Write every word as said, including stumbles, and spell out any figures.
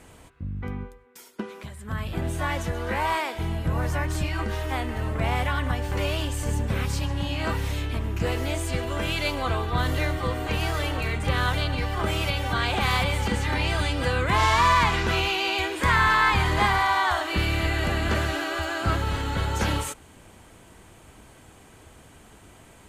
Cause my insides are red and yours are too, and the red on my face is matching you. And goodness, you're bleeding, what a wonderful feeling. You're down and you're pleading, my head is just reeling. The red means I love you. Taste